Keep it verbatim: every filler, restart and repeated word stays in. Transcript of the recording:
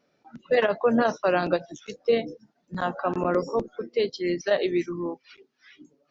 kubera ko nta faranga dufite, nta kamaro ko gutegereza ibiruhuko